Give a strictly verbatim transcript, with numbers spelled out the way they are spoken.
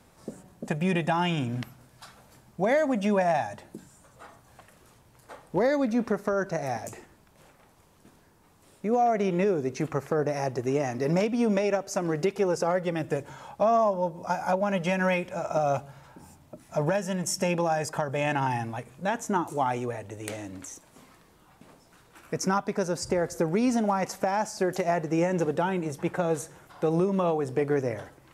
to butadiene, where would you add? Where would you prefer to add? You already knew that you prefer to add to the end. And maybe you made up some ridiculous argument that, oh, well, I, I want to generate a, a, a resonance stabilized carbanion. Like, that's not why you add to the ends. It's not because of sterics. The reason why it's faster to add to the ends of a diene is because the LUMO is bigger there.